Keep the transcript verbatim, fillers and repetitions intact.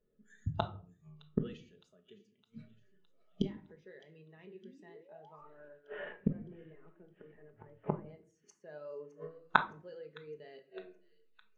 um, relationships, like give it to me. Yeah, for sure. I mean, ninety percent of our revenue now comes from enterprise clients. So I completely agree that